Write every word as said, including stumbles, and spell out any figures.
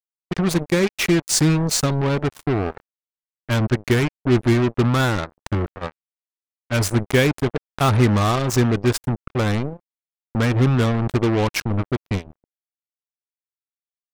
It was a gate she had seen somewhere before, and the gate revealed the man to her, as the gate of Ahimaaz in the distant plain made him known to the watchman of the king.